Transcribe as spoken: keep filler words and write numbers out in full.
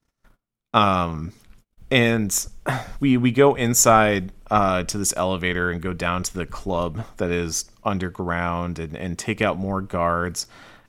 Um, and we we go inside uh, to this elevator and go down to the club that is underground and, and take out more guards.